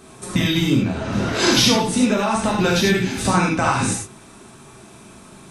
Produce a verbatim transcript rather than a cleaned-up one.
Stilin. Și obțin de la asta plăceri fantastice.